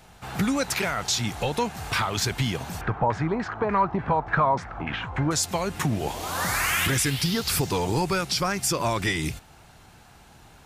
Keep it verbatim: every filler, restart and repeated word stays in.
Blutgrätschi oder Pausenbier. Der Basilisk-Penalty-Podcast ist Fußball pur. Präsentiert von der Robert Schweitzer A G.